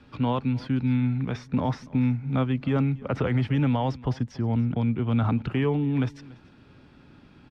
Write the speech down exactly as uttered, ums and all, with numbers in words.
Norden, Süden, Westen, Osten navigieren. Also eigentlich wie eine Mausposition. Und über eine Handdrehung lässt